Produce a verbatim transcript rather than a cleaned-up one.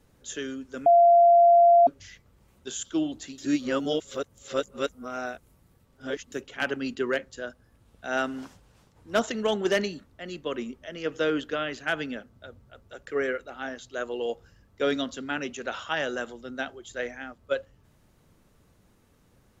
to the coach, the school teacher, my academy director. Um, nothing wrong with any anybody, any of those guys having a, a, a career at the highest level or going on to manage at a higher level than that which they have. But